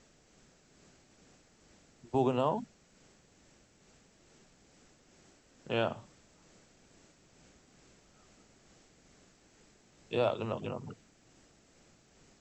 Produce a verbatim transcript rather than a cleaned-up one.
Wo genau? Ja, ja, genau, genau.